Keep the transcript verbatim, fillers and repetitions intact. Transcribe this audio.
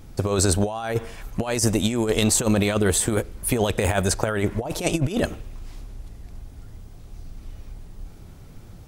suppose, is why, why is it that you and so many others who feel like they have this clarity, why can't you beat him?